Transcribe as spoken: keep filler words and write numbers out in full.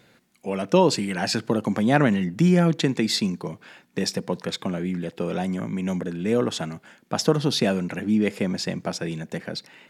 Hola a todos y gracias por acompañarme en el día ochenta y cinco de este podcast con la Biblia todo el año. Mi nombre es Leo Lozano, pastor asociado en Revive G M C en Pasadena, Texas.